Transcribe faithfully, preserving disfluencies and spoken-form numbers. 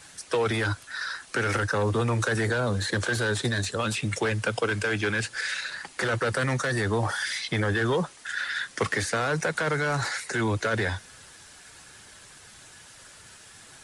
historia, pero el recaudo nunca ha llegado, siempre se ha desfinanciado en cincuenta, cuarenta billones, que la plata nunca llegó, y no llegó porque está alta carga tributaria.